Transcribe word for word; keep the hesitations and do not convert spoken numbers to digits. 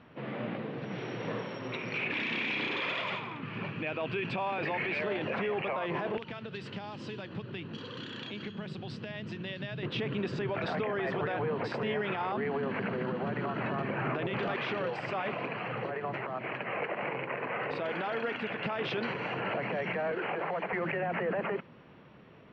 Now they'll do tyres obviously and fuel, but they have a look under this car. See, they put the incompressible stands in there. Now they're checking to see what the story is with that steering arm. Rear wheels are clear. We're waiting on front. They need to make sure it's safe. Waiting on front. So no rectification. Okay, go. Just watch fuel. Get out there. That's it.